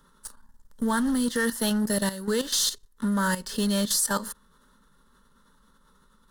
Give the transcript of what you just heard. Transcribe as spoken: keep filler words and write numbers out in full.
One major thing that I wish my teenage self